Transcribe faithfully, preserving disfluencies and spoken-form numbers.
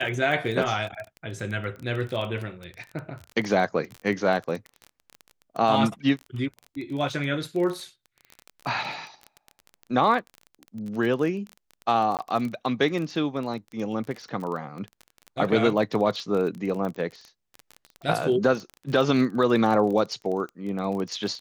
Exactly. No, I, I just had never never thought differently. exactly. Exactly. Um, uh, you, do you, you watch any other sports? Not really. Uh, I'm I'm big into when like the Olympics come around. Okay. I really like to watch the the Olympics. That's uh, cool. Does doesn't really matter what sport, you know. It's just